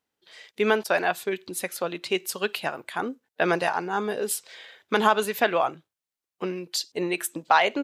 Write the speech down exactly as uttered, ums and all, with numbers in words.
wie man zu einer erfüllten Sexualität zurückkehren kann, wenn man der Annahme ist, man habe sie verloren. Und in den nächsten beiden